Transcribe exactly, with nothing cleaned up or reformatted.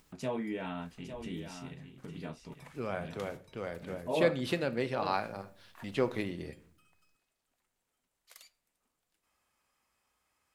教育啊，这这一些会比较多。对对对对，像你现在没小孩啊，你就可以。